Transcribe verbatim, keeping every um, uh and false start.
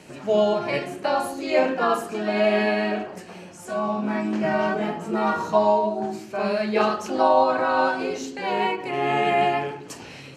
Wo hat das Tier das gelernt? So man geht nach Hause, ja die Lora ist begehrt.